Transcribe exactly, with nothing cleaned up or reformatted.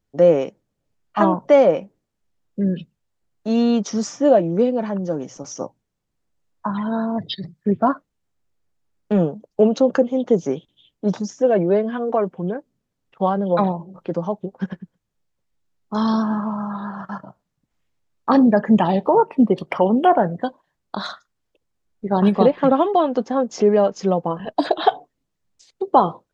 네. 어, 한때 음. 이 주스가 유행을 한 적이 있었어. 아, 주스가? 응, 엄청 큰 힌트지. 이 주스가 유행한 걸 보면 좋아하는 것 어. 같기도 하고. 아, 아니, 나 근데 알 것 같은데, 이거 더운다라니까? 아, 이거 아, 아닌 것 그래? 같아. 그럼 한 번 또 한번 질러, 질러봐. 수박.